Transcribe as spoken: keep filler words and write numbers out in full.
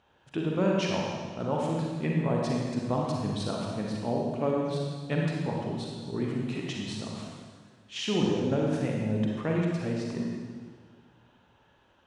to the bird shop and offered in writing to barter himself against old clothes, empty bottles, or even kitchen stuff. Surely a low thing and a depraved taste in